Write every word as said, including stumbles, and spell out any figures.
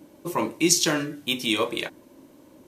from eastern Ethiopia.